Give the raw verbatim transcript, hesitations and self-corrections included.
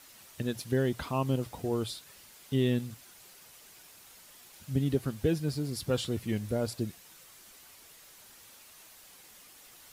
And it's very common, of course, in many different businesses, especially if you invest in